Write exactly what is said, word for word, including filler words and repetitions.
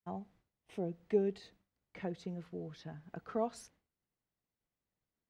for a good coating of water across